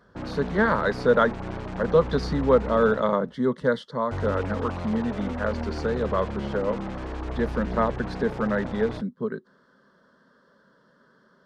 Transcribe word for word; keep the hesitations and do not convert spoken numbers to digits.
I said, yeah. I said, I, I'd love to see what our uh, Geocache Talk uh, network community has to say about the show, different topics, different ideas, and put it